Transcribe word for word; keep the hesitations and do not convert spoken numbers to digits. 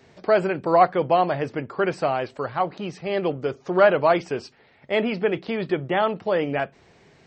President Barack Obama has been criticized for how he's handled the threat of ISIS, and he's been accused of downplaying that.